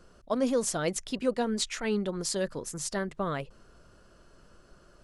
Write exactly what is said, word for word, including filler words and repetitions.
On the hillsides, keep your guns trained on the circles and stand by.